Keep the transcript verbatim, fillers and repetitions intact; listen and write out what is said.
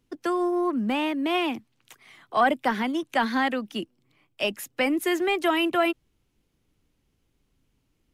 तो मैं मैं और कहानी कहाँ रुकी? एक्सपेंसेस में जॉइंट